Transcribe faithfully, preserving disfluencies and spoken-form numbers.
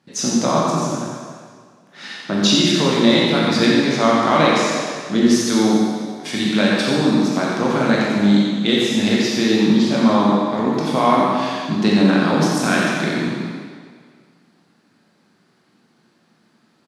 Jetzt um da zu sein. Mein Chief Coordinator hat mir selber gesagt, Alex, willst du für die Platoons bei der Profilectomy jetzt in den Herbstferien nicht einmal runterfahren und denen eine Auszeit gönnen?